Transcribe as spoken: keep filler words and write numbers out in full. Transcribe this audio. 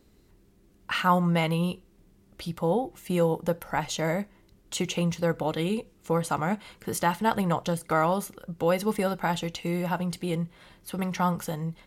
how many people feel the pressure to change their body for summer, because it's definitely not just girls. Boys will feel the pressure too, having to be in swimming trunks and